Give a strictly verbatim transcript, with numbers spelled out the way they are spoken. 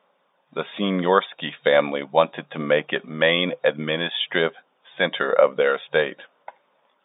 The Sieniawski family wanted to make it main administrative center of their estate.